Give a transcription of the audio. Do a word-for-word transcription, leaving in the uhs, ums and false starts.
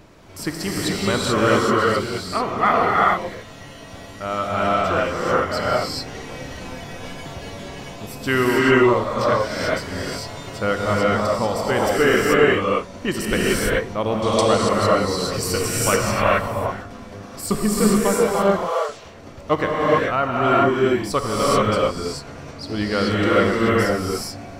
sixteen percent mental resources. Oh, wow. Uh, uh, let's do, do uh, check contact, call spade a spade. He's a spade. Not on the right side. He sets his flag back. So he sets his flag back. Okay, I'm really, really sucking it up. So what do you guys do?